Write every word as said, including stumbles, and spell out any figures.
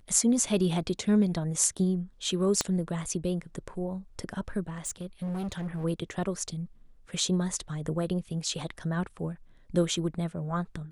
As soon as Hetty had determined on this scheme, she rose from the grassy bank of the pool, took up her basket, and went on her way to Treddleston, for she must buy the wedding things she had come out for, though she would never want them.